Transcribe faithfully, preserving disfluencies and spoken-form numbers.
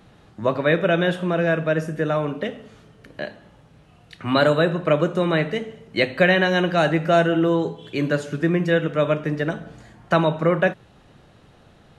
ఒకవైపు రమేష్ కుమార్ గారి పరిస్థితి ఇలా ఉంటే, మరోవైపు ప్రభుత్వం అయితే ఎక్కడైనా కనుక అధికారులు ఇంత శృతి మించినట్లు ప్రవర్తించినా తమ ప్రోటెక్ట్